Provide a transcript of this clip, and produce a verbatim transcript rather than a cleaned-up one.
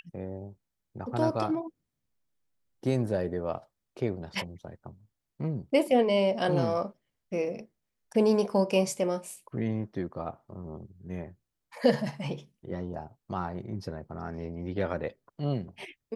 えー、なかなか弟も、現在では稀有な存在かも。うん。ですよね。あうん。の、えー国に貢献してます。国というか、うん、ね。はい。いやいや、まあいいんじゃないかな、ね、にぎやかで。うん。